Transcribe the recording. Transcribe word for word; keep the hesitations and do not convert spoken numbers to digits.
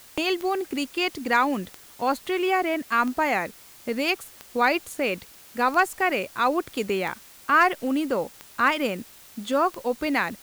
Melbourne cricket ground Australia ᱨᱮᱱ umpire Rex ᱦᱳᱣᱟᱤᱴᱥᱮᱰ ᱜᱟᱣᱟᱥᱠᱟᱨᱮ out ᱠᱮᱫᱮᱭᱟ ᱟᱨ ᱩᱱᱤ ᱫᱚ ᱟᱡ ᱨᱮᱱ ᱡᱚᱜᱽ ᱳᱯᱮᱱᱟᱨ